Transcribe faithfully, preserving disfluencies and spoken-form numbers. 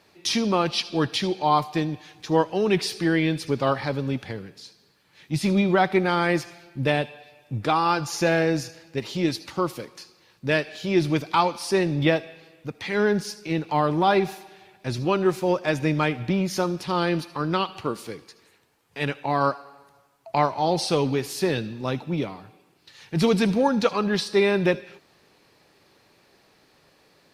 too much or too often to our own experience with our heavenly parents. You see, we recognize that God says that he is perfect, that he is without sin, yet the parents in our life, as wonderful as they might be sometimes, are not perfect and are, are also with sin like we are. And so it's important to understand that